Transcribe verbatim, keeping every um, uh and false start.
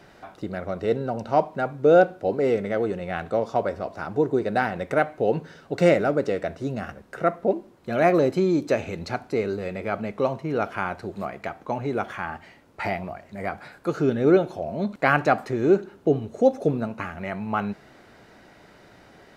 ทีมงานคอนเทนต์น้องท็อปนะเบิร์ดผมเองนะครับก็อยู่ในงานก็เข้าไปสอบถามพูดคุยกันได้นะครับผมโอเคแล้วไปเจอกันที่งานครับผมอย่างแรกเลยที่จะเห็นชัดเจนเลยนะครับในกล้องที่ราคาถูกหน่อยกับกล้องที่ราคาแพงหน่อยนะครับก็คือในเรื่องของการจับถือปุ่มควบคุมต่างๆเนี่ยมัน